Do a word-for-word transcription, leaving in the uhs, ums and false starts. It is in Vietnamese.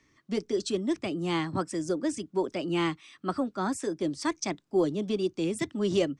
Việc tự truyền nước tại nhà hoặc sử dụng các dịch vụ tại nhà mà không có sự kiểm soát chặt của nhân viên y tế rất nguy hiểm